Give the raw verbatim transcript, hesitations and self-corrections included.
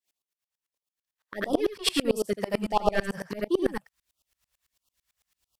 А даёт еще весток винтообразных тропинок